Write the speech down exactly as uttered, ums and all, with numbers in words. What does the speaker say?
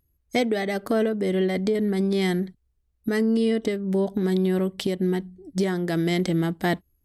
Edward Akol obedo ladit manyien ma ngiyo te buk ma nyuto kit ma jangamente mapat